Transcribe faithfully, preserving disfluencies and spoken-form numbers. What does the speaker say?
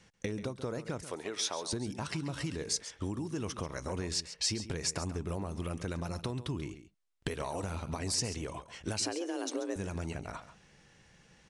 El doctor Eckhart von Hirschhausen y Achim Achilles, gurú de los corredores, siempre están de broma durante la maratón T U I. Pero ahora va en serio. La salida a las nueve de la mañana.